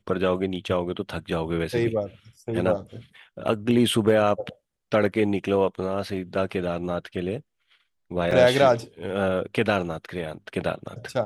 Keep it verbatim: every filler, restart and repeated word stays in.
ऊपर जाओगे नीचे आओगे तो थक जाओगे वैसे सही भी, बात है, सही है ना। बात है। अगली सुबह आप तड़के निकलो अपना सीधा केदारनाथ के लिए, वाया श्री प्रयागराज। अ, केदारनाथ, केदारनाथ केदारनाथ। अच्छा।